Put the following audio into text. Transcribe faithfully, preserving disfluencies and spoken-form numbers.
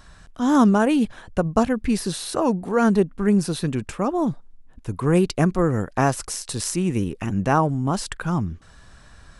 Ah, Marie, the butter piece is so grand it brings us into trouble. The great emperor asks to see thee, and thou must come.